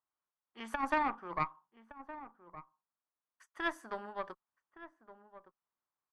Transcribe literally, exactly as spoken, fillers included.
일상생활 불가. 일상생활 불가. 스트레스 너무 받아. 스트레스 너무 받아.